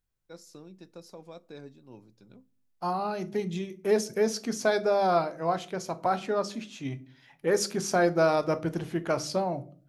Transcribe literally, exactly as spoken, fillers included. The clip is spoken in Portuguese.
ação e tentar salvar a Terra de novo, entendeu? Ah, entendi. Esse, esse que sai da. Eu acho que essa parte eu assisti. Esse que sai da, da petrificação.